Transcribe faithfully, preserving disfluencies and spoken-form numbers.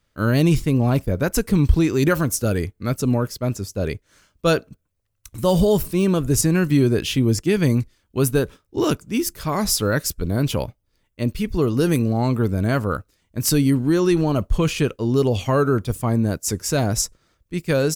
or anything like that. That's a completely different study, and that's a more expensive study. But the whole theme of this interview that she was giving was that, look, these costs are exponential, and people are living longer than ever. And so you really want to push it a little harder to find that success, because